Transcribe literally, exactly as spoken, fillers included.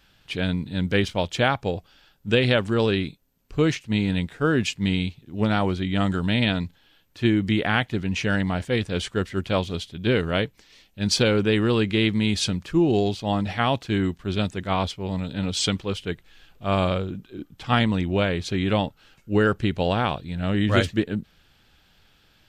and, and Baseball Chapel, they have really pushed me and encouraged me when I was a younger man to be active in sharing my faith as Scripture tells us to do, right? And so they really gave me some tools on how to present the gospel in a, in a simplistic, uh, timely way, so you don't wear people out. You know, you right. just be,